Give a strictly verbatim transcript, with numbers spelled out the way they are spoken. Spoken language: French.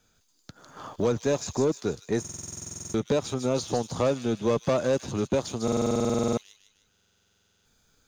Walter Scott est le personnage central ne doit pas être le personnage.